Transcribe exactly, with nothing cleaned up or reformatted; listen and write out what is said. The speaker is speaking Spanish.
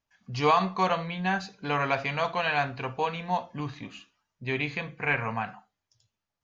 Joan Coromines lo relacionó con el antropónimo Lucius, de origen prerromano.